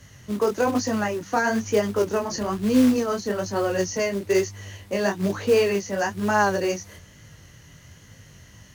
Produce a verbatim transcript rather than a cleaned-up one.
encontramos en la infancia, encontramos en los niños, en los adolescentes, en las mujeres, en las madres.